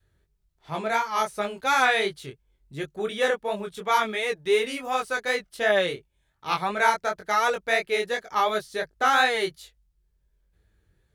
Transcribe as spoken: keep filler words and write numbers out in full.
हमरा आशंका अछि जे कूरियर पहुँचबामे देरी भऽ सकैत छै आ हमरा तत्काल पैकेजक आवश्यकता अछि।